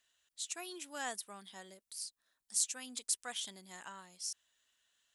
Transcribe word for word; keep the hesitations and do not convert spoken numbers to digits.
Strange words were on her lips, a strange expression in her eyes.